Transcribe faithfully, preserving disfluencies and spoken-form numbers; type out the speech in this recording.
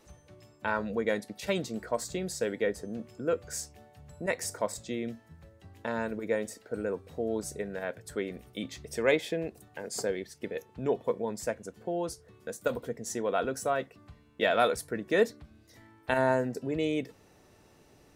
and we're going to be changing costumes. So we go to looks, next costume, and we're going to put a little pause in there between each iteration, and so we just give it zero point one seconds of pause. Let's double click and see what that looks like. Yeah, that looks pretty good. And we need